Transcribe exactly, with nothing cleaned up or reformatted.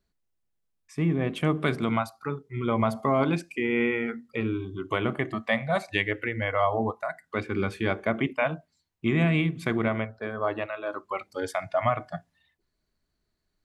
Sí, de hecho, pues lo más, pro- lo más probable es que el vuelo que tú tengas llegue primero a Bogotá, que pues es la ciudad capital, y de ahí seguramente vayan al aeropuerto de Santa Marta.